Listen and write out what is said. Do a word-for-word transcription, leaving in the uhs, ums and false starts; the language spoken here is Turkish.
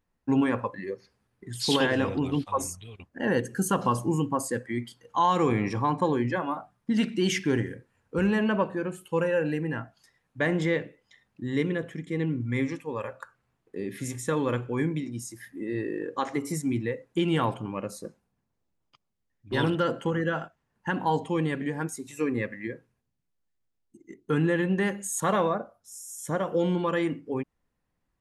Sulumu yapabiliyor. Sol Sol ayağıyla ayağıyla uzun pas. falan doğru. Evet, kısa pas, uzun pas yapıyor. Ağır oyuncu, hantal oyuncu ama ligde iş görüyor. Önlerine bakıyoruz. Torreira, Lemina. Bence Lemina Türkiye'nin mevcut olarak e, fiziksel olarak oyun bilgisi, e, atletizmiyle en iyi altı numarası. Doğru. Yanında Torreira hem altı oynayabiliyor hem sekiz oynayabiliyor. Önlerinde Sara var. Sara on numarayı